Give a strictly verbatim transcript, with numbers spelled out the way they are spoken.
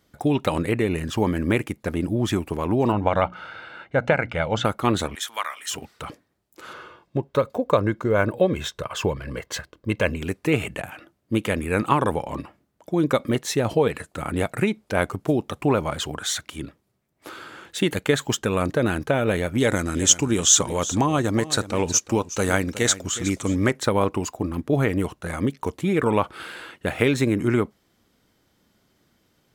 Kulta on edelleen Suomen merkittävin uusiutuva luonnonvara ja tärkeä osa kansallisvarallisuutta. Mutta kuka nykyään omistaa Suomen metsät? Mitä niille tehdään? Mikä niiden arvo on? Kuinka metsiä hoidetaan ja riittääkö puuta tulevaisuudessakin? Siitä keskustellaan tänään täällä ja vieraanani studiossa ovat maa- ja metsätaloustuottajain keskusliiton metsävaltuuskunnan puheenjohtaja Mikko Tiirola ja Helsingin yliopiston